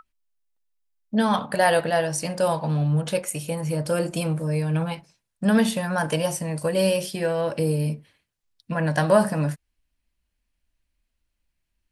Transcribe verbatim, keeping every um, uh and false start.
No, claro, claro, siento como mucha exigencia todo el tiempo, digo, no me, no me llevé materias en el colegio, eh, bueno, tampoco es que me